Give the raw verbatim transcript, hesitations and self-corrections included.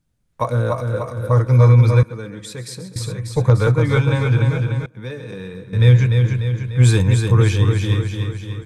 a- e, farkındalığımız ne kadar yüksekse o kadar da yönlendirme ve e, mevcut mevcut düzeni, projeyi,